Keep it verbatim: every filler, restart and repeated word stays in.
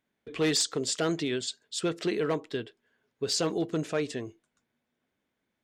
place Constantius swiftly erupted with some open fighting.